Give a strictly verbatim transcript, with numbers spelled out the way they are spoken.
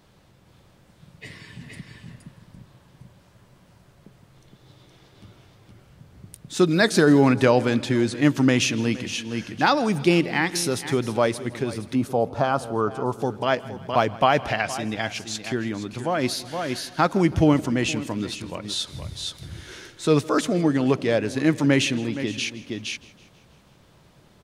So the next area we want to delve into is information leakage. Now that we've gained access to a device because of default passwords or for by, by bypassing the actual security on the device, how can we pull information from this device? So the first one we're going to look at is information leakage